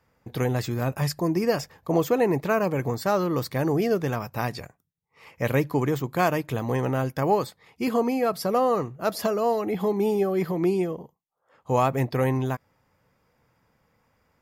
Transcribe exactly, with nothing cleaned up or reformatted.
Entró en la ciudad a escondidas, como suelen entrar avergonzados los que han huido de la batalla. El rey cubrió su cara y clamó en alta voz: «¡Hijo mío, Absalón! ¡Absalón, hijo mío, hijo mío!». Joab entró en la